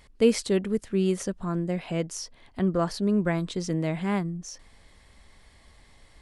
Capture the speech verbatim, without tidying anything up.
They stood with wreaths upon their heads and blossoming branches in their hands.